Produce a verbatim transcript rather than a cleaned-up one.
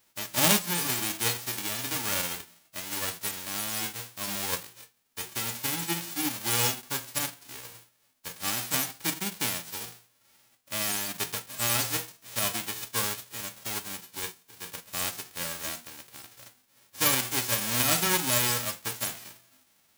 And ultimately, we get to the end of the road, and you are denied a mortgage. The contingency will protect you. The contract could be canceled, and the deposit shall be dispersed in accordance with the deposit paragraph in the contract. So it is another layer of protection.